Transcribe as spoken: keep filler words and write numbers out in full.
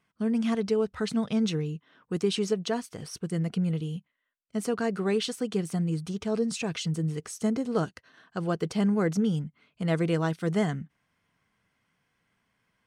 learning how to deal with personal injury, with issues of justice within the community. And so God graciously gives them these detailed instructions and this extended look of what the ten words mean in everyday life for them.